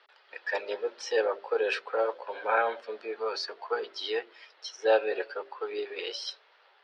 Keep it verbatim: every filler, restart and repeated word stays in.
Reka nibutse abakoreshwa ku mpamvu mbi bose ko igihe kizabereka ko bibeshye.